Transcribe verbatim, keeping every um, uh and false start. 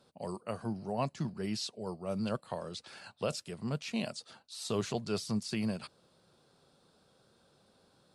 or, or who want to race or run their cars, let's give them a chance. Social distancing at